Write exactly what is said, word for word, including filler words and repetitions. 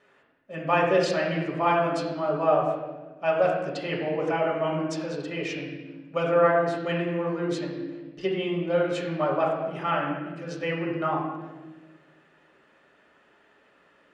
And by this I knew the violence of my love. I left the table without a moment's hesitation, whether I was winning or losing, pitying those whom I left behind because they would not.